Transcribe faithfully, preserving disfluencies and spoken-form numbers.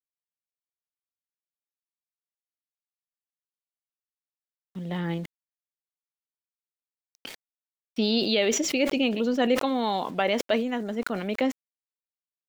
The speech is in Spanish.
Online. Sí, y a veces fíjate que incluso sale como varias páginas más económicas